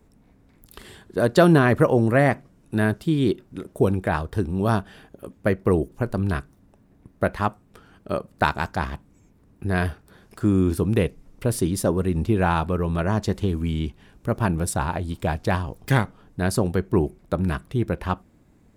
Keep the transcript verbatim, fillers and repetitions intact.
เจ้านายพระองค์แรกนะที่ควรกล่าวถึงว่าไปปลูกพระตำหนักประทับตากอากาศนะคือสมเด็จพระศรีสวรินทิราบรมราชเทวีพระพันวษาอัยยิกาเจ้านะทรงไปปลูกตำหนักที่ประทับ